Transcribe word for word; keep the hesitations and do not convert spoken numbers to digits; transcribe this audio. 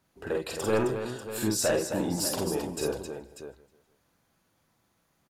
Plektren für Saiteninstrumente.